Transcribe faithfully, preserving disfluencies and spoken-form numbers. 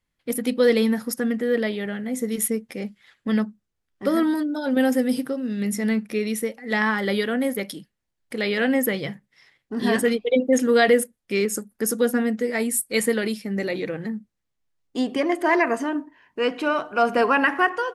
este tipo de leyendas justamente de La Llorona y se dice que, bueno, todo el Ajá. mundo, al menos en México, mencionan que dice la, la Llorona es de aquí, que la Llorona es de allá. Y o sea, Ajá. diferentes lugares que, su- que supuestamente ahí es es el origen de La Llorona. Y tienes toda la razón. De hecho, los de Guanajuato